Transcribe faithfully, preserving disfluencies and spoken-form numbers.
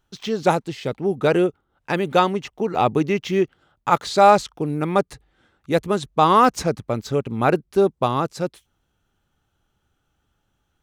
چھِ زٕ ہتھ تہٕ شتوُہ گَرٕ اَمہِ گامٕچ کُل آبٲدی چھِ اکھ ساس کنُنمنتھ، یَتھ منٛز پانژھ ہتھ پنژہأٹھ مرد تہٕ پانژھ ہتھ